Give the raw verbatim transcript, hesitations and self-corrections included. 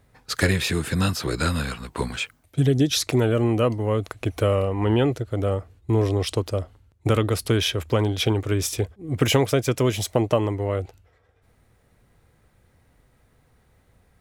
Скорее всего, финансовая, да, наверное, помощь? Периодически, наверное, да, бывают какие-то моменты, когда нужно что-то дорогостоящее в плане лечения провести. Причем, кстати, это очень спонтанно бывает.